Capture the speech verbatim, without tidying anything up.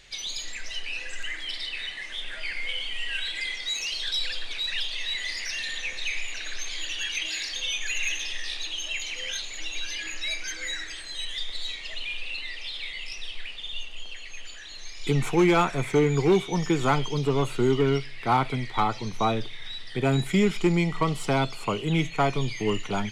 Im Frühjahr erfüllen Ruf und Gesang unserer Vögel Garten, Park und Wald mit einem vielstimmigen Konzert voll Innigkeit und Wohlklang.